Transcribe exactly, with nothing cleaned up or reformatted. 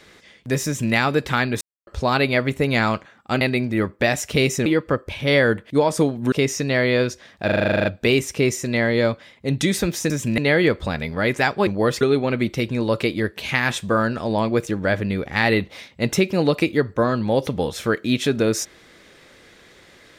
This is now the time to start plotting everything out, understanding your best case, and you're prepared. You also case scenarios, a base case scenario, and do some scenario planning, right? That way, worst, you really want to be taking a look at your cash burn along with your revenue added, and taking a look at your burn multiples for each of those